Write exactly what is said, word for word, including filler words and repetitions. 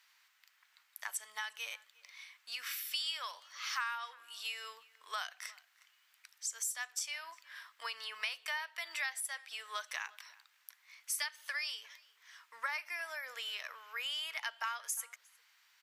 That's a nugget. You feel how you look. So step two, when you make up and dress up, you look up. Step three, regularly read about success.